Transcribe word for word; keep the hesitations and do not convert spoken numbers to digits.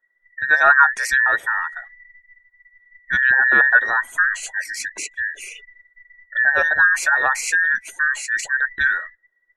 Because I have to see my father. And I remembered my first was his excuse. And the voice I was seeing at first was like a bear.